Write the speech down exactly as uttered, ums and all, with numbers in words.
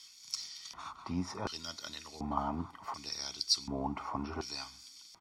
Dies erinnert an den Roman "Von der Erde zum Mond" von Jules Verne.